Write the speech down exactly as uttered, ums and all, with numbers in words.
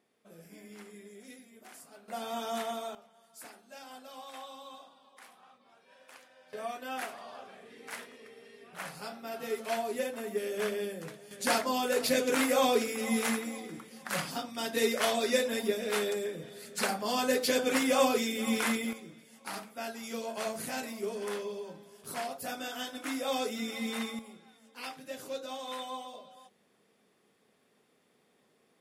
محمد ای آینه جمال کبریایی، محمد ای آینه جمال کبریایی، اولی و آخری و خاتم انبیایی، عبد خدا